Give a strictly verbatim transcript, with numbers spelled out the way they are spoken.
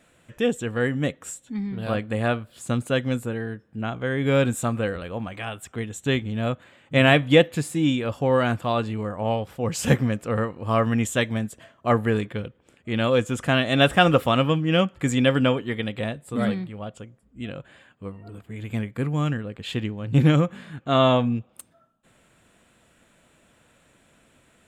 this, they're very mixed. Mm-hmm. Yeah. Like they have some segments that are not very good and some that are like, oh my god, it's the greatest thing, you know. And I've yet to see a horror anthology where all four segments or however many segments are really good. You know, it's just kind of, and that's kind of the fun of them, you know, because you never know what you're gonna get. So right. like you watch like, you know, we're really getting a good one or like a shitty one, you know. Um,